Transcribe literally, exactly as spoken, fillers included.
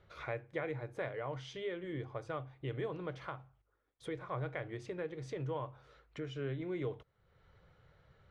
还压力还在，然后失业率好像也没有那么差，所以他好像感觉现在这个现状就是因为有